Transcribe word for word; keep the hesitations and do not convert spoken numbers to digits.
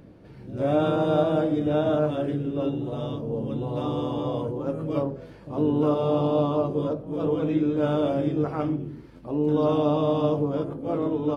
لا إله إلا الله والله أكبر الله أكبر ولله الحمد الله أكبر الله